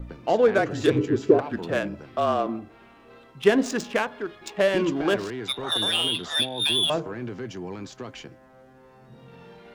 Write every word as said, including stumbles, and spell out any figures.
all the way back to Genesis chapter ten. Um, Genesis chapter ten lists... Each battery is broken down into small groups for individual instruction.